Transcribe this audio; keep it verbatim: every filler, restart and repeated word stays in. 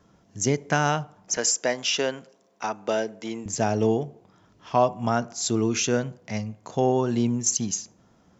Zeta Suspension Albendazole Hartman's Solution and Colimix